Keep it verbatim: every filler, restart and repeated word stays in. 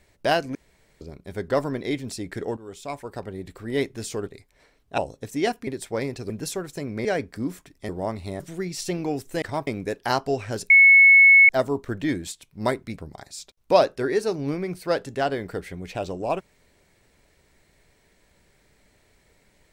Badly, if a government agency could order a software company to create this sort of thing. Well, if the F B I made its way into the, this sort of thing, maybe I goofed in the wrong hand. Every single thing copying that Apple has ever produced might be compromised. But there is a looming threat to data encryption, which has a lot of